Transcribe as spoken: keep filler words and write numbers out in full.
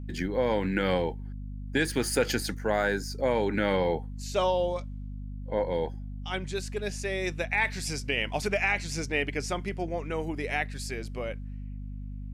Did you? Oh no. This was such a surprise. Oh no. So. Uh-oh. I'm just going to say the actress's name. I'll say the actress's name because some people won't know who the actress is, but